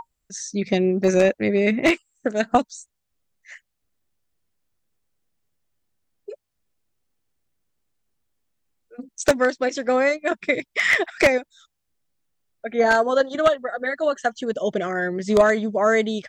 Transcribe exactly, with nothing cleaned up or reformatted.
You can visit maybe if it helps. It's the first place you're going? Okay. Okay. Okay, yeah. Well then you know what? America will accept you with open arms. You are you've already